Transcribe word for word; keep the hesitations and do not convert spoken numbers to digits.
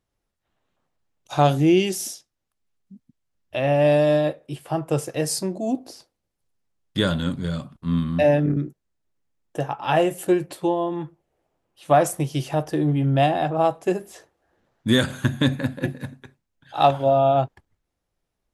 Paris, äh, ich fand das Essen gut. Ja, ne? Ja. Mhm. Ähm, Der Eiffelturm, ich weiß nicht, ich hatte irgendwie mehr erwartet, Ja. aber